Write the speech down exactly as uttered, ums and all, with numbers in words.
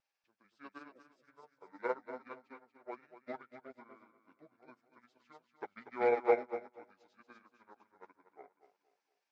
ochenta y siete oficinas a lo largo y ancho de nuestro país con equipos de, de turno, de fiscalización. También lleva a cabo como ochenta y siete direcciones regionales de trabajo.